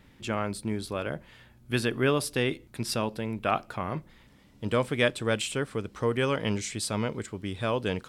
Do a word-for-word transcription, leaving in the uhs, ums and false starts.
John's newsletter, visit real estate consulting dot com. And don't forget to register for the Pro Dealer Industry Summit, which will be held in